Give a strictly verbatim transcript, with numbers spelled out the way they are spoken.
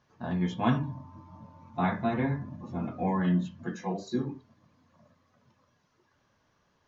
Uh, here's one firefighter with an orange patrol suit.